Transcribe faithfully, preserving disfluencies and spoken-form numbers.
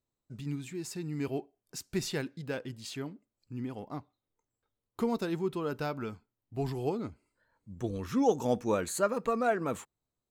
Binous U S A numéro spécial I D A édition numéro un. Comment allez-vous autour de la table ? Bonjour Ron. Bonjour Grand Poil, ça va pas mal ma foi.